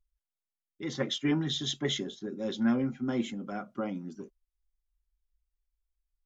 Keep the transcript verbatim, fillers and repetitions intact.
It's extremely suspicious that there's no information about brains that